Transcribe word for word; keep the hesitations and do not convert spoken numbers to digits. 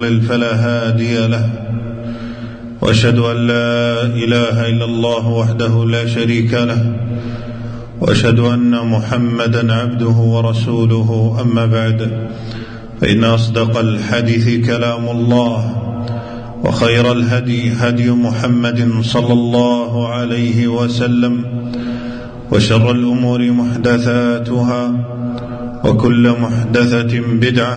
فلا هادي له وأشهد أن لا إله إلا الله وحده لا شريك له وأشهد أن محمدا عبده ورسوله أما بعد فإن أصدق الحديث كلام الله وخير الهدي هدي محمد صلى الله عليه وسلم وشر الأمور محدثاتها وكل محدثة بدعة